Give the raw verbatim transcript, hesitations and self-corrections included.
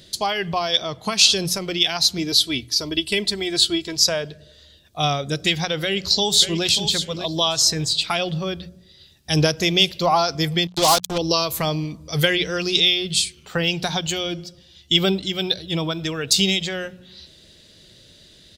Inspired by a question somebody asked me this week. Somebody came to me this week and said uh, that they've had a very close very relationship close with relationship. Allah since childhood, and that they make dua, they've made dua to Allah from a very early age, praying tahajjud, even, even you know, when they were a teenager.